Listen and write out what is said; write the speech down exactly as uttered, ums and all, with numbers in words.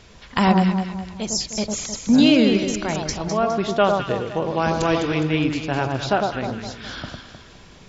Um, it's, it's new, it's great. And why have we started it? Why, why do we need to have such things?